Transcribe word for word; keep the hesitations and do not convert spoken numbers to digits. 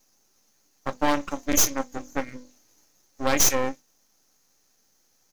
Upon completion of the film, Weischer